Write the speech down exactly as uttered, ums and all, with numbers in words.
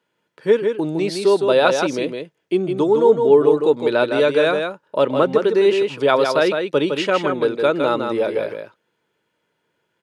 फिर उन्नीस सौ बयासी में इन दोनों बोर्डों को मिला दिया गया और मध्य प्रदेश व्यावसायिक परीक्षा मंडल का नाम दिया गया।